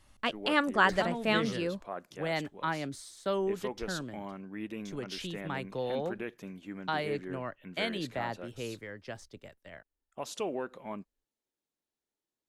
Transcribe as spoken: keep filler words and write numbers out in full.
I am glad that I found you. When I am so determined to achieve my goal, I ignore any bad behavior just to get there. I'll still work on